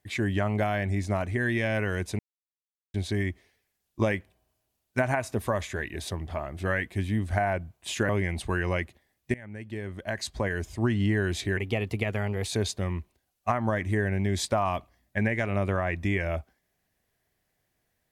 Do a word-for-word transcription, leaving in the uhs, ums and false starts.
you're a young guy and he's not here yet, or it's an emergency, like that has to frustrate you sometimes, right? Because you've had Australians where you're like, damn, they give X player three years here to get it together under a system. I'm right here in a new stop, and they got another idea.